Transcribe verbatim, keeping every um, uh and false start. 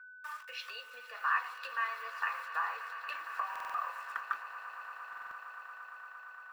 besteht mit der Marktgemeinde Sankt Veit im Vorau.